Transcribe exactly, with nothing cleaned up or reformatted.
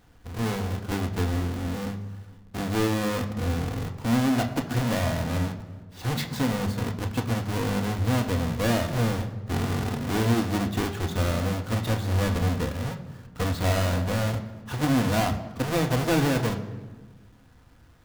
검사가 하겠느냐, 검사가 검사를 해야 돼.